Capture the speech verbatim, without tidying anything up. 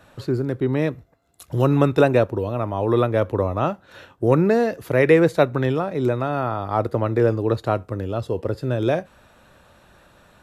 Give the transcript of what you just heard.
Season எப்பயுமே one மந்த்லாம் gap விடுவாங்க. நம்ம அவ்வளோலாம் கேப் விடுவாங்கன்னா ஒன்று ஃப்ரைடேவே ஸ்டார்ட் பண்ணிடலாம், இல்லைனா அடுத்த மண்டேலேருந்து கூட ஸ்டார்ட் பண்ணிடலாம். ஸோ பிரச்சனை இல்லை.